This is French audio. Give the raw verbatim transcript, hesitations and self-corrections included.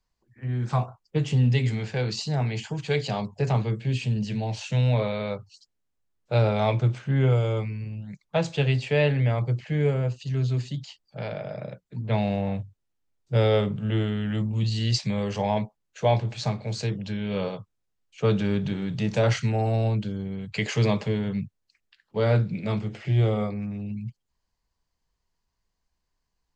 Euh, Enfin, peut-être une idée que je me fais aussi, hein, mais je trouve, tu vois, qu'il y a un- peut-être un peu plus une dimension euh, euh, un peu plus, euh, pas spirituelle, mais un peu plus euh, philosophique euh, dans euh, le, le bouddhisme, genre, un, tu vois, un peu plus un concept de, euh, tu vois, de, de détachement, de quelque chose un peu, ouais, un peu plus, euh,